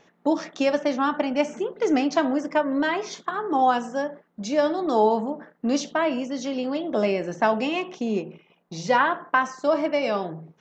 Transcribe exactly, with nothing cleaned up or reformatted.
porque vocês vão aprender simplesmente a música mais famosa de Ano Novo nos países de língua inglesa. Se alguém aqui já passou Réveillon